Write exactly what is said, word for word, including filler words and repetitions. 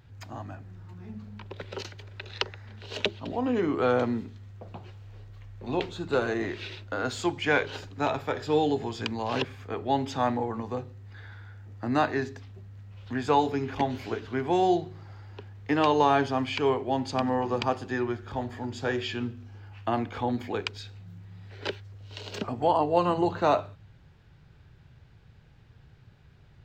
Amen. I want to um, look today at a subject that affects all of us in life at one time or another, and that is resolving conflict. We've all, in our lives, I'm sure, at one time or other, had to deal with confrontation and conflict. And what I want to look at